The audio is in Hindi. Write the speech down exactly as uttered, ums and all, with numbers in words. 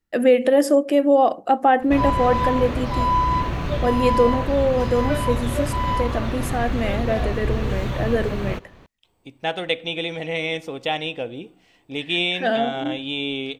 वेटरेस होके वो अपार्टमेंट अफोर्ड कर लेती थी। और ये दोनों को दोनों फिजिसिस्ट थे, तब भी साथ में रहते थे रूममेट एज अ रूममेट। इतना तो टेक्निकली मैंने सोचा नहीं कभी। लेकिन हाँ। अ, ये